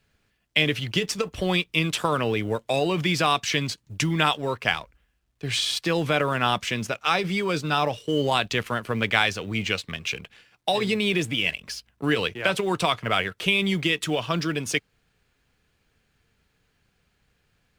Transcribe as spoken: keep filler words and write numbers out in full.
And if you get to the point internally where all of these options do not work out, there's still veteran options that I view as not a whole lot different from the guys that we just mentioned. All you need is the innings, really. Yeah. That's what we're talking about here. Can you get to one hundred six?